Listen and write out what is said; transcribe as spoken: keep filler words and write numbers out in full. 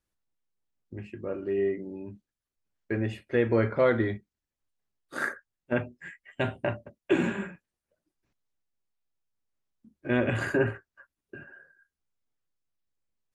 Mich überlegen. Bin ich Playboy Cardi? Äh,